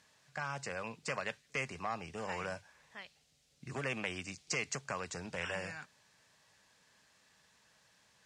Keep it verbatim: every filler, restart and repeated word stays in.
家長即係或者爹哋媽咪都好啦。係。如果你未即係足夠嘅準備咧。